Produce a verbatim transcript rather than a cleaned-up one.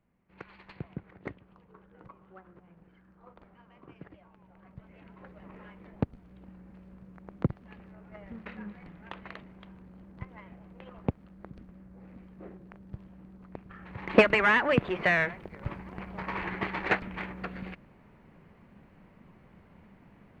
He'll be right with you, sir.